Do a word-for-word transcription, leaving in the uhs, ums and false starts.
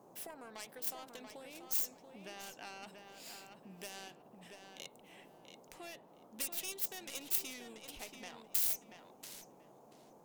former Microsoft employees that uh, that put they changed them into keg mounts.